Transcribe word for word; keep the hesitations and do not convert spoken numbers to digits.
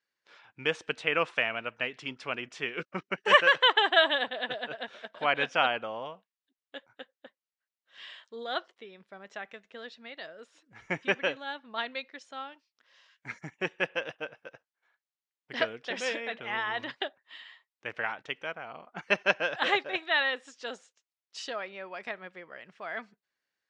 Miss Potato Famine of nineteen twenty-two. Quite a title. Love theme from Attack of the Killer Tomatoes. Puberty love, Mind Maker song. The Killer There's Tomato. An ad. They forgot to take that out. I think that it's just showing you what kind of movie we're in for.